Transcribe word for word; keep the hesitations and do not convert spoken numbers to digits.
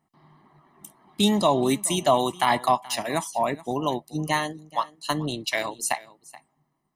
邊個會知道大角咀海寶路邊間雲吞麵最好食